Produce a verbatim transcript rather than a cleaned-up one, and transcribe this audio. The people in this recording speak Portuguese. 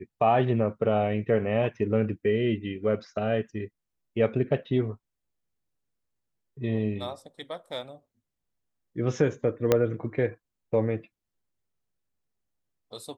página para internet, landing page, website e aplicativo. E, Nossa, que bacana. e você está trabalhando com o quê atualmente? Eu sou